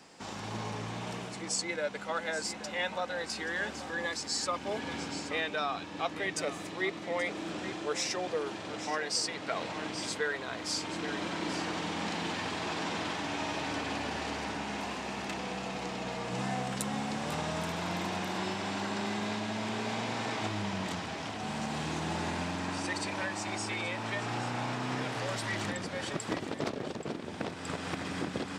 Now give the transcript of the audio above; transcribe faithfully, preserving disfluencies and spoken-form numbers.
As you can see, that the car has tan leather interior. It's very nice and supple, and uh, upgrade to a three-point or shoulder harness seat belt, which is very nice. It's very nice. sixteen hundred c c engine and a four-speed transmission.